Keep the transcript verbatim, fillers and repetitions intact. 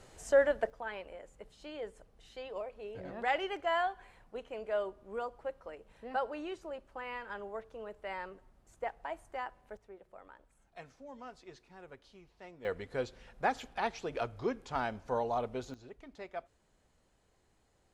assertive the client is. If she is, she or he, yeah. ready to go, we can go real quickly. Yeah. But we usually plan on working with them step by step for three to four months. And four months is kind of a key thing there, because that's actually a good time for a lot of businesses. It can take up